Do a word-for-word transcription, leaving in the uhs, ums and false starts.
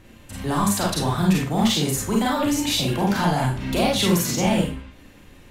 Last up to one hundred washes without losing shape or colour. Get yours today.